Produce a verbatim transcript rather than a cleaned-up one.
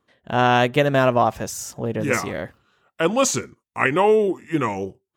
uh, get him out of office later yeah. this year. And listen, I know, you know,